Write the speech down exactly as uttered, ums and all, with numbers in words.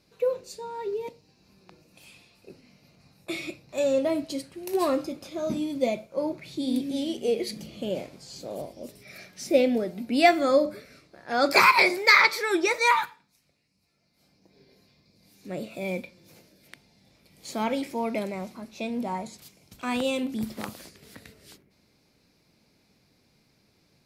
Don't saw yet. And I just want to tell you that O P E is cancelled. Same with B F O. Well, that is not true. Yes, my head. Sorry for the malfunction, guys. I am Beatbox.